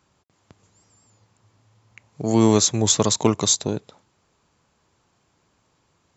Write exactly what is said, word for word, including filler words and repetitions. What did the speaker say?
вывоз мусора сколько стоит?